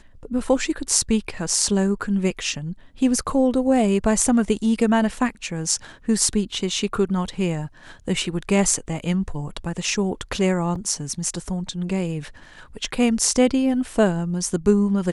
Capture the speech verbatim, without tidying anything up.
but before she could speak her slow conviction, he was called away by some of the eager manufacturers whose speeches she could not hear, though she would guess at their import by the short, clear answers Mister Thornton gave, which came steady and firm as the boom of a